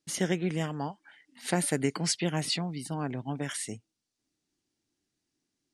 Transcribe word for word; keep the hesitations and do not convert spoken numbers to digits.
assez régulièrement face à des conspirations visant à le renverser.